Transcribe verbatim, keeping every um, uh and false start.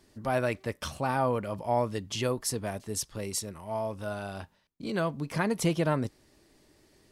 by like the cloud of all the jokes about this place and all the, you know, we kind of take it on the